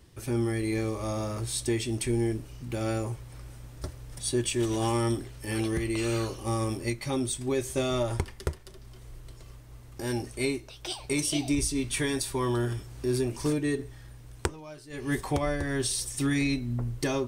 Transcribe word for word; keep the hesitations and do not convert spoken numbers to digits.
F M radio, uh, station tuner dial, set your alarm and radio. Um, it comes with uh, an A C D C transformer is included. Otherwise, it requires three